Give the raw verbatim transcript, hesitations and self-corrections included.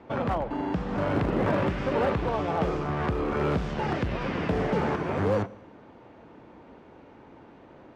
好，这么爽啊！